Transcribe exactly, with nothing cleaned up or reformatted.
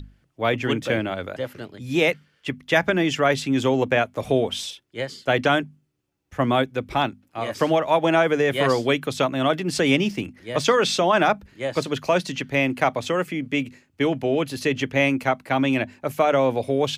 wagering Would turnover. Be, definitely. Yet, J- Japanese racing is all about the horse. Yes. They don't promote the punt. Yes. Uh, from what I went over there yes. for a week or something, and I didn't see anything. Yes. I saw a sign up because yes. it was close to Japan Cup. I saw a few big billboards that said Japan Cup coming and a, a photo of a horse